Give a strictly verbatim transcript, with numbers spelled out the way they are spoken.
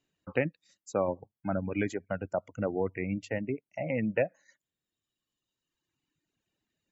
Important. So మన మురళి చెప్పినట్టు తప్పకుండా ఓటు వేయించండి. అండ్